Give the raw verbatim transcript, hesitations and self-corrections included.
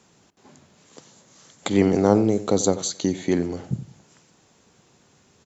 криминальные казахские фильмы